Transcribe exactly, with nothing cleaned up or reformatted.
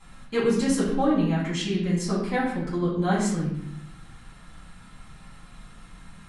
It was disappointing after she had been so careful to look nicely.